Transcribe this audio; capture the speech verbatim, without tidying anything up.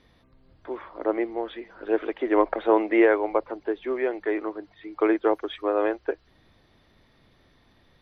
Pues ahora mismo sí, hace fresquillo. Hemos pasado un día con bastantes lluvias, aunque hay unos veinticinco litros aproximadamente.